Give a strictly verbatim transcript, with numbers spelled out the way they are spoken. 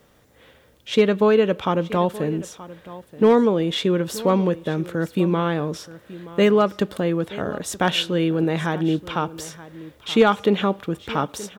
She had avoided a pod of dolphins. Normally, she would have swum with them for a few miles. They loved to play with her, especially when they had new pups. She often helped with pups,